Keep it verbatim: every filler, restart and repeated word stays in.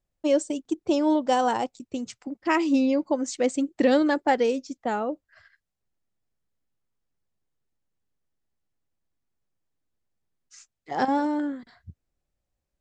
Eu sei que tem um lugar lá que tem tipo um carrinho, como se estivesse entrando na parede e tal. Ah,